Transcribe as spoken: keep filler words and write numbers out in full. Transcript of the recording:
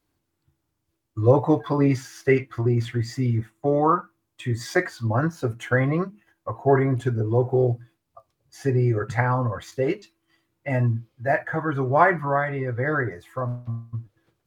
Local police, state police receive four to six months of training according to the local city or town or state. And that covers a wide variety of areas, from